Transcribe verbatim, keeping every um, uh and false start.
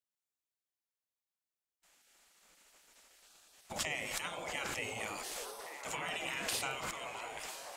Okay, now we got the uh, dividing axis out of